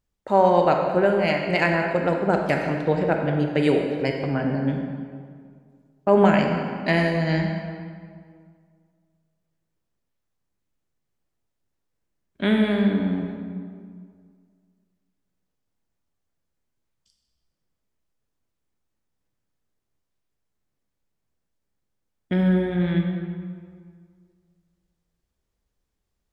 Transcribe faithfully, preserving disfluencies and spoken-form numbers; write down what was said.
พอแบบเขาเรื่องไงในอนาคตเราก็แบบอยากทำตัวให้แบบมันมีประโยชน์อะไรประมาณนั้นเป้าหมายอ่าอืมอืม